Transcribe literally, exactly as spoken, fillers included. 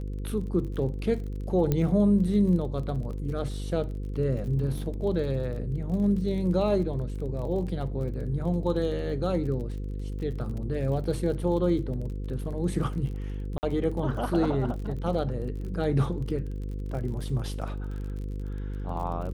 着くと結構日本人の方もいらっしゃって、でそこで日本人ガイドの人が大きな声で日本語でガイドをしてたので、私はちょうどいいと思ってその後ろに紛れ込んでついてタダでガイドを受けたりもしました。ああ、やっ